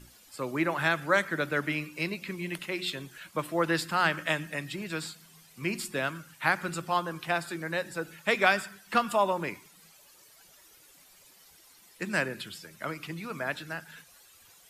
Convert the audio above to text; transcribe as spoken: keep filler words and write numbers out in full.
So we don't have record of there being any communication before this time. And, and Jesus meets them, happens upon them casting their net and says, hey guys, come follow me. Isn't that interesting? I mean, can you imagine that?